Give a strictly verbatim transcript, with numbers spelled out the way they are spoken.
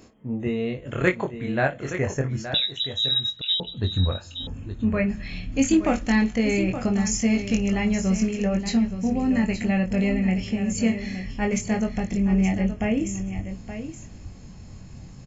de recopilar de este hacer visto este hacer visto de Chimborazo. Bueno, es importante, es importante conocer que en el año dos mil ocho hubo una declaratoria de emergencia al estado patrimonial del país.